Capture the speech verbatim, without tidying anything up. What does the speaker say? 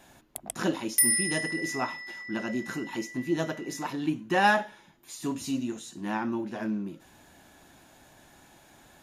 دخل حيث تنفيذ هذاك الاصلاح، ولا غادي يدخل حيث تنفيذ هذاك الاصلاح اللي دار في السوبسيديوس. نعم ولد عمي.